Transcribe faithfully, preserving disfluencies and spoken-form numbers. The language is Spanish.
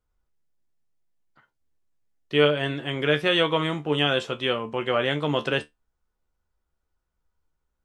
Tío, en, en Grecia yo comí un puñado de eso, tío, porque valían como tres